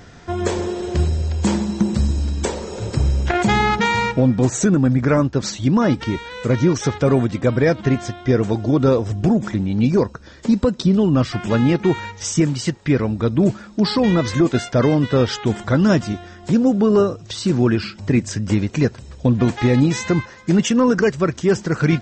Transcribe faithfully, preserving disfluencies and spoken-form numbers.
Он был сыном эмигрантов с Ямайки, родился второго декабря тысяча девятьсот тридцать первого года в Бруклине, Нью-Йорк, и покинул нашу планету в семьдесят первом году, ушел на взлет из Торонто, что в Канаде. Ему было всего лишь тридцать девять лет. Он был пианистом и начинал играть в оркестрах